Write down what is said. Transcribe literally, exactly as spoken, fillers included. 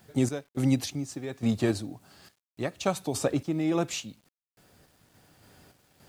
knize Vnitřní svět vítězů. Jak často se i ti nejlepší